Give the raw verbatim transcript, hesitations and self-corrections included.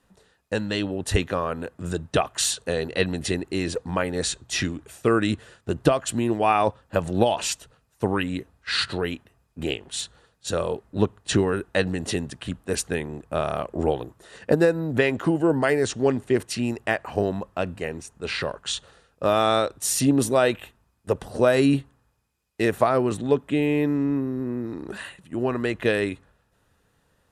and they will take on the Ducks, and Edmonton is minus two thirty. The Ducks, meanwhile, have lost three straight games. So look to Edmonton to keep this thing uh, rolling. And then Vancouver, minus one fifteen at home against the Sharks. Uh, seems like the play, if I was looking, if you want to make a